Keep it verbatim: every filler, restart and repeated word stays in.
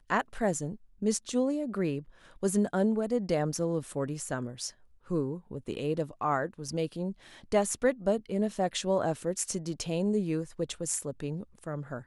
At present, Miss Julia Grebe was an unwedded damsel of forty summers, who, with the aid of art, was making desperate but ineffectual efforts to detain the youth which was slipping from her.